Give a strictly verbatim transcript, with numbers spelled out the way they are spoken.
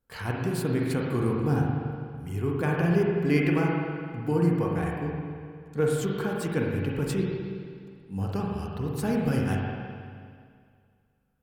खाद्य समीक्षकको रूपमा, मेरो काँटाले प्लेटमा बढी पकाएको र सुक्खा चिकन भेटेपछि म त हतोत्साहित भइहालेँ।